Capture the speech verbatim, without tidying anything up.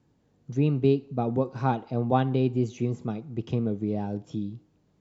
dream big but work hard and one day these dreams might became a reality